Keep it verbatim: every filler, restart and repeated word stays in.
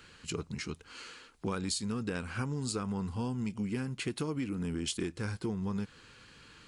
ایجاد میشد. با علی سینا در همون زمانها میگویند کتابی رو نوشته تحت عنوان